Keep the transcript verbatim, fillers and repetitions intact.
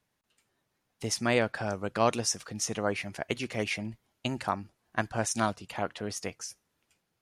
This may occur regardless of consideration for education, income, and personality characteristics.